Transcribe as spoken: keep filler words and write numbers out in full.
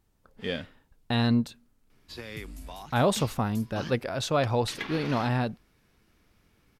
Yeah. And I also find that, like, so I host, you know, I had